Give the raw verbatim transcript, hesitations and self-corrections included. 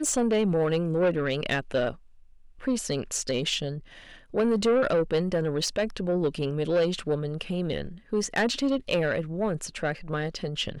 Sunday morning loitering at the precinct station when the door opened and a respectable-looking middle-aged woman came in, whose agitated air at once attracted my attention.